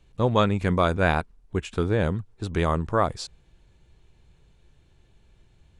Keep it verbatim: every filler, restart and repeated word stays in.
No money can buy that, which to them is beyond price.